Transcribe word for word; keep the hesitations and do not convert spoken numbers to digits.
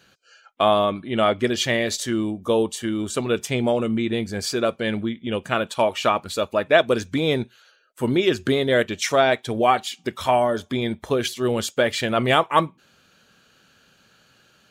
Um, you know, I get a chance to go to some of the team owner meetings and sit up and we, you know, kind of talk shop and stuff like that. But it's being, for me, it's being there at the track to watch the cars being pushed through inspection. I mean, I'm, I'm